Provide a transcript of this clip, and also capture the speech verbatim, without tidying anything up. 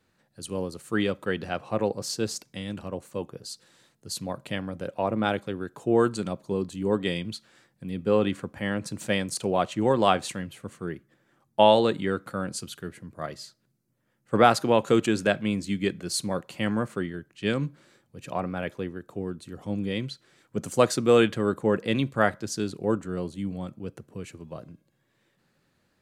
as well as a free upgrade to have Huddle Assist and Huddle Focus, the smart camera that automatically records and uploads your games, and the ability for parents and fans to watch your live streams for free, all at your current subscription price. For basketball coaches, that means you get the smart camera for your gym, which automatically records your home games, with the flexibility to record any practices or drills you want with the push of a button.